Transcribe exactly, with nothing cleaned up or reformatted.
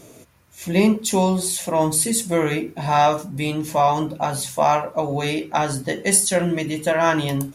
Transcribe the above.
Flint tools from Sisbury have been found as far away as the eastern Mediterranean.